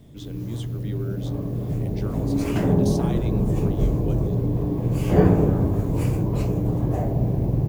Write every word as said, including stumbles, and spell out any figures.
and music reviewers and, and journalists deciding for you what